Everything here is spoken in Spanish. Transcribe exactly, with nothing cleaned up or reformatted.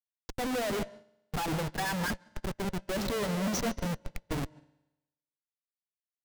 Superiores, Valderrama, presentó su denuncia en